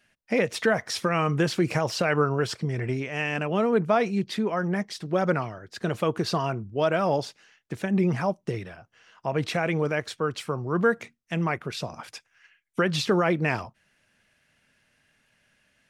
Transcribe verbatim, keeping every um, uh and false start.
Hey, it's Drex from This Week Health, Cyber, and Risk Community, and I want to invite you to our next webinar. It's going to focus on what else? Defending health data. I'll be chatting with experts from Rubrik and Microsoft. Register right now.